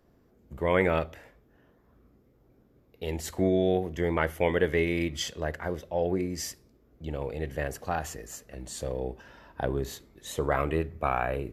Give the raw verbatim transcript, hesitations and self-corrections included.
growing up, in school, during my formative age, like I was always, you know, in advanced classes. And so I was surrounded by